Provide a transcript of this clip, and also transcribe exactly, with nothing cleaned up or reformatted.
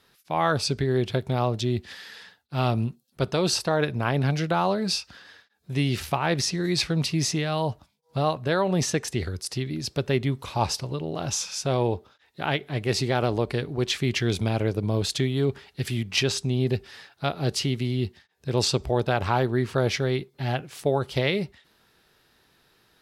far superior technology. Um, but those start at nine hundred dollars. The five series from T C L, well, they're only sixty hertz T Vs, but they do cost a little less. So I, I guess you got to look at which features matter the most to you. If you just need a, a T V that'll support that high refresh rate at four K,